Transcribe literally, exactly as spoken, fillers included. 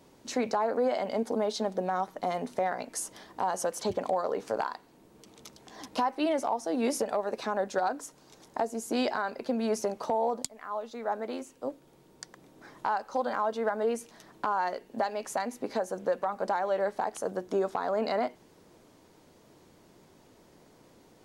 treat diarrhea and inflammation of the mouth and pharynx. Uh, so it's taken orally for that. Caffeine is also used in over-the-counter drugs. As you see, um, it can be used in cold and allergy remedies. Oh. Uh, cold and allergy remedies, uh, that makes sense because of the bronchodilator effects of the theophylline in it.